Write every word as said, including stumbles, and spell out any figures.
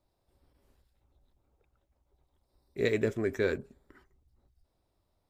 Yeah, you definitely could.